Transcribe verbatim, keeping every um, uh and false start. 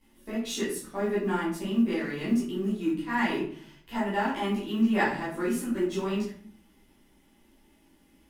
infectious COVID nineteen variant in the U K. Canada and India have recently joined